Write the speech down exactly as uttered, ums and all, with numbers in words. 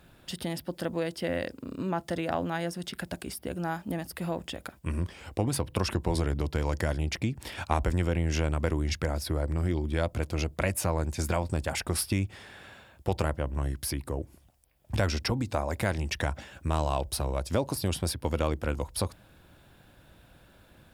Určite nespotrebujete materiál na jazvečíka taký istý, jak na nemeckého ovčiaka. Mm-hmm. Poďme sa trošku pozrieť do tej lekárničky a pevne verím, že naberú inšpiráciu aj mnohí ľudia, pretože predsa len tie zdravotné ťažkosti potrápia mnohých psíkov. Takže čo by tá lekárnička mala obsahovať? Veľkostne už sme si povedali pre dvoch psoch.